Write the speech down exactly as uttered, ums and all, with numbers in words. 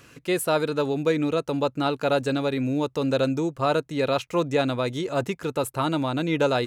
ಸಾವಿರದ ಒಂಬೈನೂರ ತೊಂಬತ್ನಾಲ್ಕರ ಜನವರಿ ಮೂವತ್ತೊಂದರಂದು ಭಾರತೀಯ ರಾಷ್ಟ್ರೋದ್ಯಾನವಾಗಿ ಅಧಿಕೃತ ಸ್ಥಾನಮಾನ ನೀಡಲಾಯಿತು.